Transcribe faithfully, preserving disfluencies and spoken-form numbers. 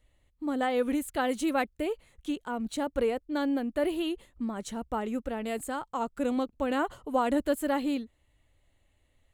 मला एवढीच काळजी वाटते की आमच्या प्रयत्नांनंतरही माझ्या पाळीव प्राण्याचा आक्रमकपणा वाढतच राहील.